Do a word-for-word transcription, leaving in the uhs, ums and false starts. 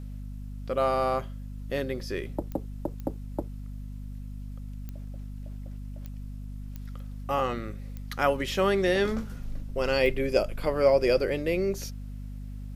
Ta-da! Ending C. Um, I will be showing them when I do the cover all the other endings.